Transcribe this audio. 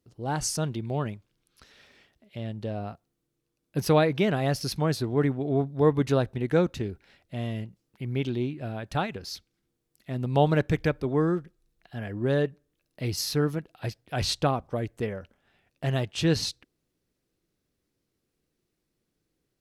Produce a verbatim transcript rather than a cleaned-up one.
last Sunday morning. And uh, and so I again, I asked this morning, I said, where, do you, where would you like me to go to? And immediately uh, Titus. And the moment I picked up the word and I read a servant, I, I stopped right there. And I just